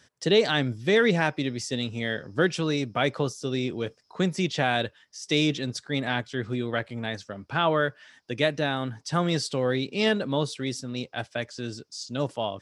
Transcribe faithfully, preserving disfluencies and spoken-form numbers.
Today, I'm very happy to be sitting here virtually, bi-coastally with Quincy Chad, stage and screen actor who you'll recognize from Power, The Get Down, Tell Me a Story, and most recently, F X's Snowfall.